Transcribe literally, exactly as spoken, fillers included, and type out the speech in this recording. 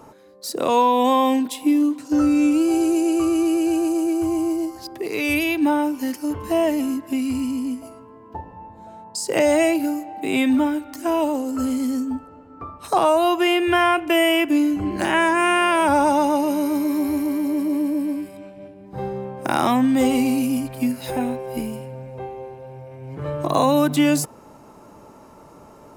So won't you please be my little baby? Say you'll be my darling. Oh, be my baby now. I'll make you happy. Oh, just